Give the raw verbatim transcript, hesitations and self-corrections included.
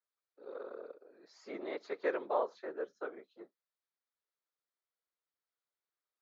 Eee, sineye çekerim bazı şeyleri tabii ki.